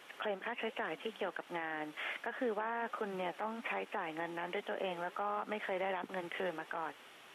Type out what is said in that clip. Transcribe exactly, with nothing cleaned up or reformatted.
เคลมค่าใช้จ่ายที่เกี่ยวกับงานก็คือว่าคุณเนี่ยต้องใช้จ่ายเงินนั้นด้วยตัวเองแล้วก็ไม่เคยได้รับเงินคืนมาก่อน